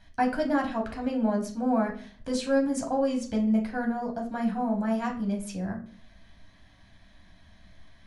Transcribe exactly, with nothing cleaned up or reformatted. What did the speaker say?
I could not help coming once more. This room has always been the kernel of my home, my happiness here.